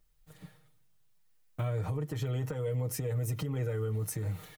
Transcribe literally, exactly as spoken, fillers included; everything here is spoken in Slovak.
A hovoríte, že lietajú emócie. Medzi kým lietajú emócie?